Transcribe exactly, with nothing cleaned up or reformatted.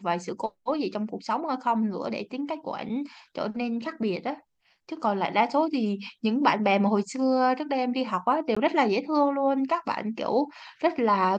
vài sự cố gì trong cuộc sống hay không nữa để tính cách của ảnh trở nên khác biệt á. Chứ còn lại đa số thì những bạn bè mà hồi xưa trước đây em đi học á đều rất là dễ thương luôn. Các bạn kiểu rất là